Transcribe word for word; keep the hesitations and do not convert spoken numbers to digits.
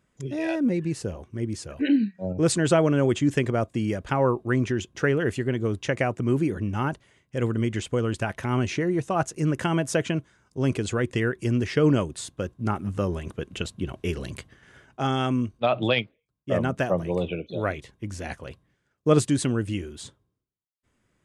Yeah, eh, maybe so. Maybe so. uh, Listeners, I want to know what you think about the uh, Power Rangers trailer. If you're going to go check out the movie or not, head over to major spoilers dot com and share your thoughts in the comment section. Link is right there in the show notes, but not the link, but just, you know, a link. Um, not link. Yeah, from, not that from link. The Legend of Zelda. Right, exactly. Let us do some reviews.